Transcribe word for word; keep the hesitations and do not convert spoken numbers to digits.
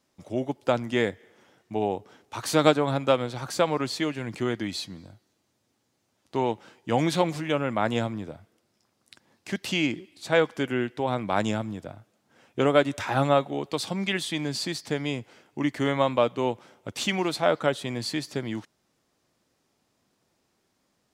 고급 단계 뭐 박사과정 한다면서 학사모를 씌워주는 교회도 있습니다. 또 영성 훈련을 많이 합니다. 큐티 사역들을 또한 많이 합니다. 여러 가지 다양하고 또 섬길 수 있는 시스템이 우리 교회만 봐도 팀으로 사역할 수 있는 시스템이